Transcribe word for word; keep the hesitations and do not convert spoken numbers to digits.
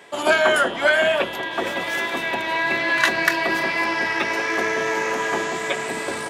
There, you have.